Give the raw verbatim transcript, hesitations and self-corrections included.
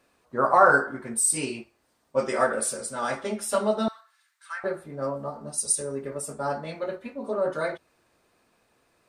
your art, you can see what the artist is. Now, I think some of them kind of, you know, not necessarily give us a bad name, but if people go to a drag